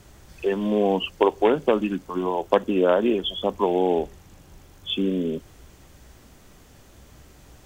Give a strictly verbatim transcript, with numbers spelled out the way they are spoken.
hemos propuesto al directorio partidario y eso se aprobó sin